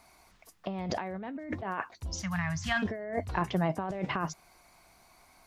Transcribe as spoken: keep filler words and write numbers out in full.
And I remembered back to when I was younger, after my father had passed